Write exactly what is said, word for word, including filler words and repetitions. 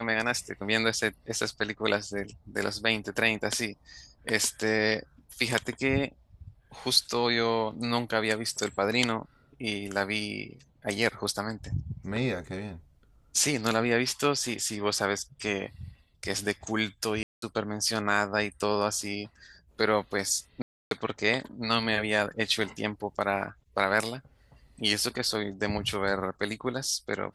me ganaste viendo ese, esas películas de, de los veinte treinta sí. Este, fíjate que justo yo nunca había visto El Padrino y la vi ayer justamente. Mira, qué bien. Sí, no la había visto, sí, sí, vos sabes que, que es de culto y súper mencionada y todo así, pero pues no sé por qué no me había hecho el tiempo para, para verla. Y eso que soy de mucho ver películas, pero